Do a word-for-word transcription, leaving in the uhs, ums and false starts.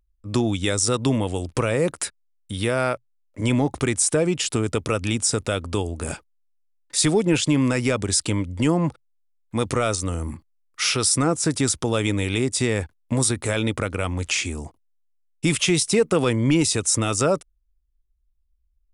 году я задумывал проект, я не мог представить, что это продлится так долго. Сегодняшним ноябрьским днем мы празднуем шестнадцать с половиной летие музыкальной программы «Чилл». И в честь этого месяц назад